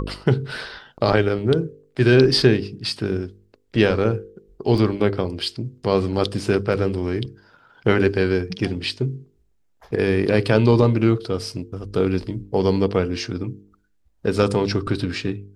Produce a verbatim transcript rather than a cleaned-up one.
ailemle. Bir de şey işte bir ara o durumda kalmıştım. Bazı maddi sebeplerden dolayı. Öyle bir eve girmiştim. Ee, yani kendi odam bile yoktu aslında. Hatta öyle diyeyim. Odamda paylaşıyordum. E zaten o çok kötü bir şey.